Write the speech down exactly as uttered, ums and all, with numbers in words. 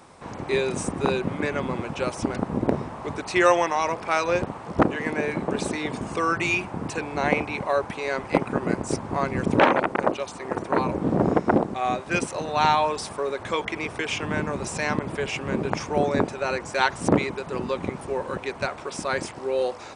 is the minimum adjustment. With the T R one autopilot, you're going to receive thirty to ninety R P M increments on your throttle, adjusting your throttle. Uh, this allows for the kokanee fishermen or the salmon fishermen to troll into that exact speed that they're looking for or get that precise roll